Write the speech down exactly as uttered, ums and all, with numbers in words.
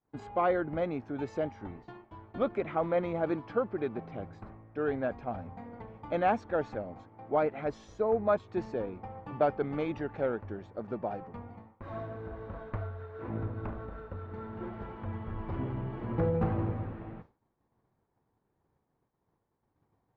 inspired many through the centuries. Look at how many have interpreted the text during that time, and ask ourselves why it has so much to say about the major characters of the Bible.